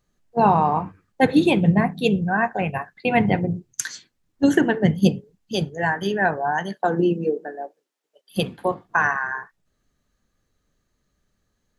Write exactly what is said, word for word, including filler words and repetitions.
หรอแต่พี่เห็นมันน่ากินมากเลยนะที่มันจะเป็นรู้สึกมันเหมือนเห็นเห็นเวลาที่แบบว่าที่เขารีวิวกันแล้วเห็นพวกปลา